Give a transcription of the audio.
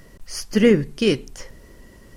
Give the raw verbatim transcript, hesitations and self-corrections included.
strukit